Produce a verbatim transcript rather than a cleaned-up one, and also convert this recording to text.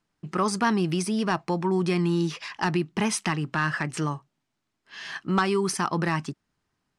Prosbami vyzýva poblúdených, aby prestali páchať zlo. Majú sa obrátiť